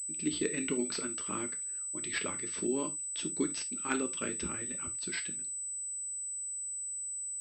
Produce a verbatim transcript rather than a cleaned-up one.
mündliche Änderungsantrag und ich schlage vor, zugunsten aller drei Teile abzustimmen.